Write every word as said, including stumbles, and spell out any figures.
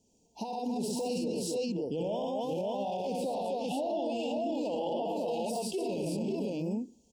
Happen to Seder, Seder, you know, you know, it's a holy meal of Thanksgiving.